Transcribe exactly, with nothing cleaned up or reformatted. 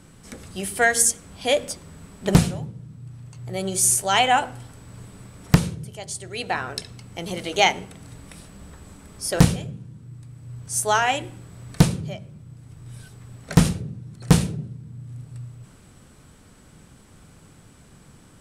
You first hit the middle, and then you slide up to catch the rebound and hit it again. So hit, slide, hit.